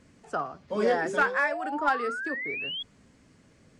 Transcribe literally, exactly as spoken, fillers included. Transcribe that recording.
So, oh, yeah, yeah so I wouldn't call you stupid.